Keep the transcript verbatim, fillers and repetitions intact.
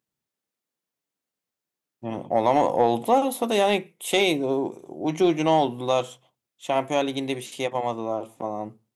Yani olama oldularsa da yani şey ucu ucuna oldular. Şampiyon Ligi'nde bir şey yapamadılar falan.